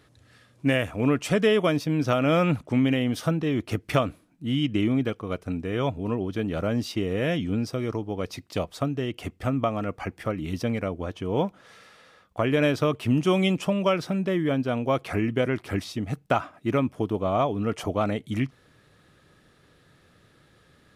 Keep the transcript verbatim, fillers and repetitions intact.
네, 오늘 최대의 관심사는 국민의힘 선대위 개편 이 내용이 될 것 같은데요. 오늘 오전 열한 시에 윤석열 후보가 직접 선대위 개편 방안을 발표할 예정이라고 하죠. 관련해서 김종인 총괄 선대위원장과 결별을 결심했다. 이런 보도가 오늘 조간에 일